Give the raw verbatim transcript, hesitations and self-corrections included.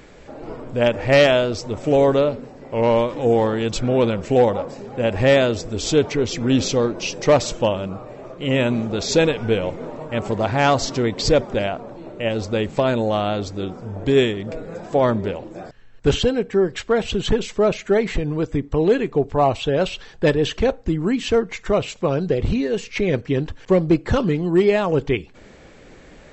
that has the Florida, or, or it's more than Florida, that has the Citrus Research Trust Fund in the Senate bill, and for the House to accept that as they finalize the big farm bill. The senator expresses his frustration with the political process that has kept the Research Trust Fund that he has championed from becoming reality.